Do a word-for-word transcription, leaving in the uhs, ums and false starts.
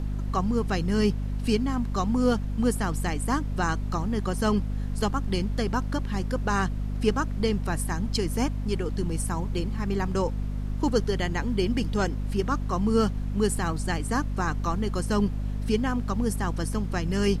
có mưa vài nơi, phía Nam có mưa, mưa rào rải rác và có nơi có dông. Gió Bắc đến Tây Bắc cấp hai, cấp ba, phía Bắc đêm và sáng trời rét, nhiệt độ từ mười sáu đến hai mươi lăm độ. Khu vực từ Đà Nẵng đến Bình Thuận, phía Bắc có mưa, mưa rào rải rác và có nơi có dông. Phía Nam có mưa rào và dông vài nơi,